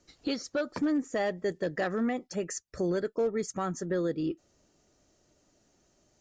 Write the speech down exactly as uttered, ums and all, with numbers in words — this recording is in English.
His spokesman said that the government takes political responsibility